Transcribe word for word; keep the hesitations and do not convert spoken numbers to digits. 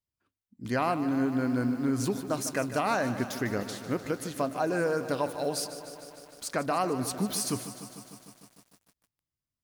Ja, 'ne 'ne 'ne 'ne Sucht nach Skandalen getriggert, ne? Plötzlich waren alle darauf aus, Skandale und Scoops zu